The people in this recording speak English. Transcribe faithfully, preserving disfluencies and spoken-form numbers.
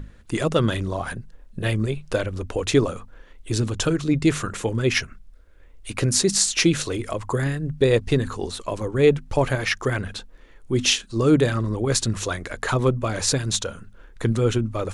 The other main line, namely that of the Portillo, is of a totally different formation. It consists chiefly of grand bare pinnacles of a red potash granite, which low down on the western flank are covered by a sandstone, converted by the